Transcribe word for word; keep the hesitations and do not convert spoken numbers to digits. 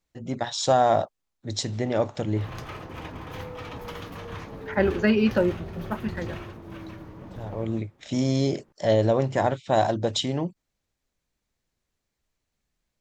دي بحسها بتشدني اكتر ليها. حلو، زي ايه؟ طيب ما ترشح لي حاجه. هقول لك في، آه، لو انت عارفه الباتشينو.